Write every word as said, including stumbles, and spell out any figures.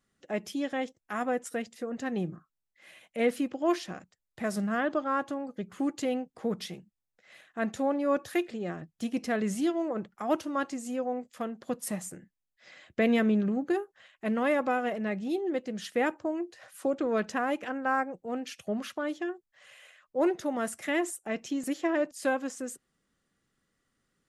I T-Recht, Arbeitsrecht für Unternehmer. Elfi Broschat, Personalberatung, Recruiting, Coaching. Antonio Triglia, Digitalisierung und Automatisierung von Prozessen. Benjamin Luge, erneuerbare Energien mit dem Schwerpunkt Photovoltaikanlagen und Stromspeicher. Und Thomas Kress, I T-Sicherheitsservices